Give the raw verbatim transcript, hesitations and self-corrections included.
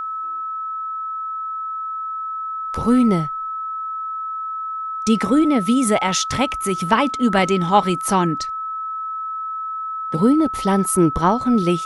Grüne. Die grüne Wiese erstreckt sich weit über den Horizont. Grüne Pflanzen brauchen Licht.